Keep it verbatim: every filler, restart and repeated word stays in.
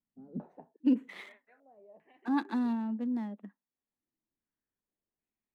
Heeh, bener.